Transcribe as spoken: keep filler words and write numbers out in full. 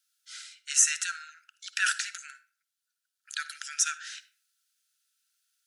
Et ça a été un moment hyper clé pour moi de comprendre ça.